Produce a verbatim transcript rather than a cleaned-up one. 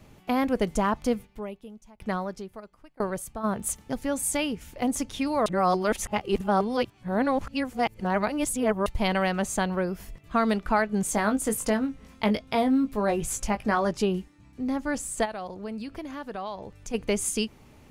And with adaptive braking technology for a quicker response, you'll feel safe and secure. Panorama sunroof, Harman Kardon sound system, and Embrace technology. Never settle when you can have it all. Take this seat.